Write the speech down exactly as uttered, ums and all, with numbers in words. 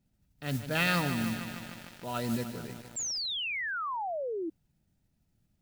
and bound by iniquity.